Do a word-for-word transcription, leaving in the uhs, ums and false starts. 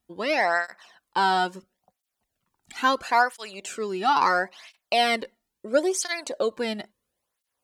aware of how powerful you truly are and really starting to open